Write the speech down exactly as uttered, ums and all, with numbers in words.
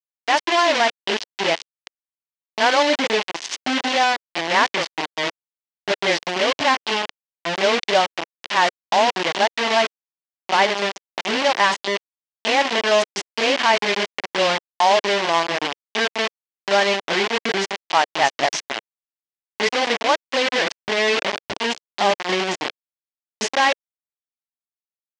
That's why I like H P S. Not only do they have stevia and natural sweeteners, but there's no caffeine, no junk. It has all the electrolytes, vitamins, amino acids, and minerals to stay hydrated and going all day long when you're surfing, running, or even producing podcast episodes. There's only one flavor of berry and a taste of raisin. Besides